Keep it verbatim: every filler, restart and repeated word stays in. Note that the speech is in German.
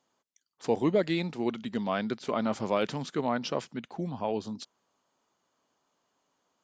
Vorübergehend wurde die Gemeinde zu einer Verwaltungsgemeinschaft mit Kumhausen.